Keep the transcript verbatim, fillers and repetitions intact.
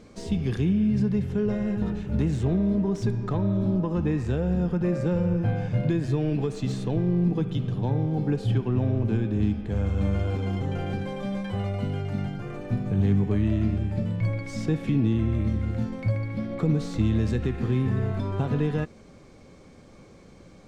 Si grise des fleurs, des ombres se cambrent, des heures, des heures, des ombres si sombres qui tremblent sur l'onde des cœurs. Les bruits, c'est fini, comme s'ils étaient pris par les rêves.